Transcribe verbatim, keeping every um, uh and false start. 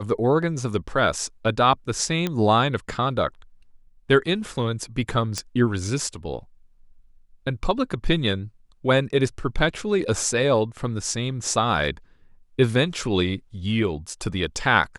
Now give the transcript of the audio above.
of the organs of the press adopt the same line of conduct, their influence becomes irresistible. And public opinion, when it is perpetually assailed from the same side, eventually yields to the attack